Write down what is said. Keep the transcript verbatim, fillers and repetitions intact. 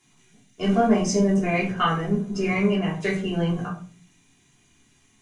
Inflammation is very common during and after healing